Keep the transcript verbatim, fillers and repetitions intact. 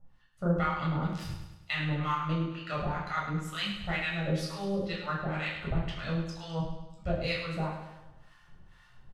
for about a month. And my mom made me go back, obviously, find another school. It didn't work out. I had to go back to my old school. But it was that